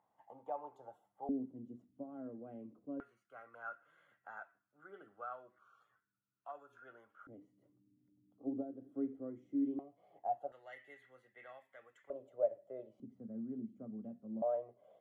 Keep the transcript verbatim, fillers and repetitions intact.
and go into the fourth and just fire away and close this game out uh, really well. I was really impressed. Although the free throw shooting uh, for the Lakers was a bit off, they were twenty-two out of thirty-six, so they really struggled at the line.